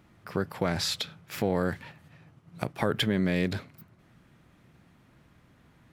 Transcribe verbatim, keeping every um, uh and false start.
request for a part to be made